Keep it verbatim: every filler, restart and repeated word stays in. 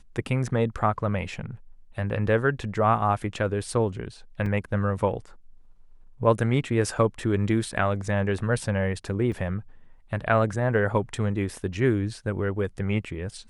the kings made proclamation, and endeavored to draw off each other's soldiers and make them revolt. While Demetrius hoped to induce Alexander's mercenaries to leave him, and Alexander hoped to induce the Jews that were with Demetrius